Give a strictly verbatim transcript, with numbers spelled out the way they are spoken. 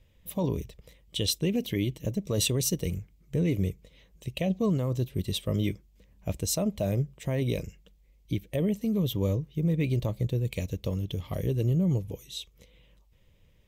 Follow it. Just leave a treat at the place you were sitting. Believe me, the cat will know the treat is from you. After some time, try again. If everything goes well, you may begin talking to the cat a tone or two higher than your normal voice.